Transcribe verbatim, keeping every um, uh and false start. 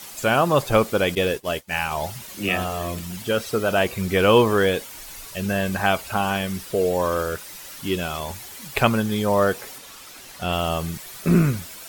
So I almost hope that I get it like now, yeah, um, just so that I can get over it and then have time for, you know, coming to New York, um,